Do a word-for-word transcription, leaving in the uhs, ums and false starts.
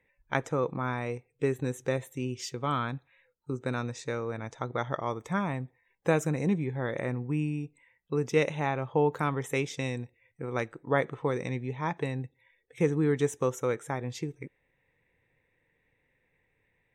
I told my business bestie, Siobhan, who's been on the show, and I talk about her all the time, that I was going to interview her. And we legit had a whole conversation, it was like right before the interview happened, because we were just both so excited. And she was like,